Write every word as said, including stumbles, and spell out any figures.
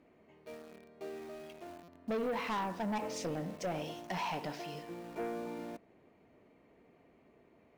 May you have an excellent day ahead of you.